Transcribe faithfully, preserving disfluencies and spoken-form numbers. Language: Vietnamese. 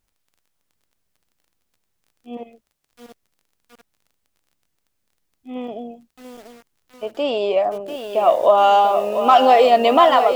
Ừ. Ừ. Ừ. Thế thì ừm, kiểu ờ, mọi người nếu mà làm ở